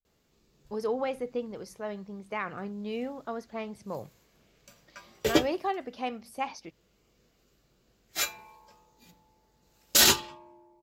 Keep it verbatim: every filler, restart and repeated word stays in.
was always the thing that was slowing things down. I knew I was playing small. And I really kind of became obsessed with